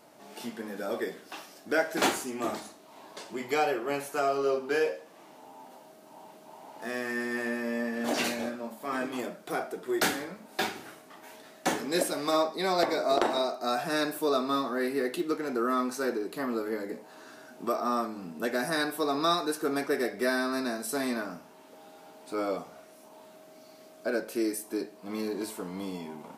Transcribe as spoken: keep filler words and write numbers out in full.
keeping it out. Okay, back to the sea moss. We got it rinsed out a little bit. And I'm going to find me a pot to put in. And this amount, you know, like a, a, a handful amount right here. I keep looking at the wrong side. The camera's over here again. But, um, like a handful amount, this could make like a gallon and so, you know. So, I gotta taste it. I mean, it's for me.